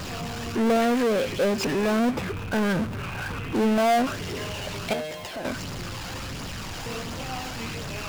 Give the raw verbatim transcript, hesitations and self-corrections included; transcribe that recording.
Larry is not a law actor.